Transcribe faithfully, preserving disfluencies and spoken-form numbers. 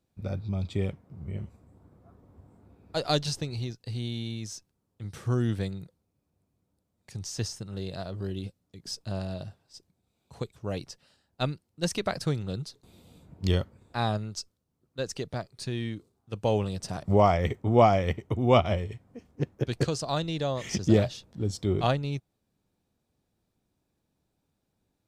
that much. Yeah, yeah. I I just think he's he's improving consistently at a really uh, quick rate. Um, let's get back to England. Yeah. And let's get back to the bowling attack. Why? Why? Why? Because I need answers, yeah, Ash. Let's do it. I need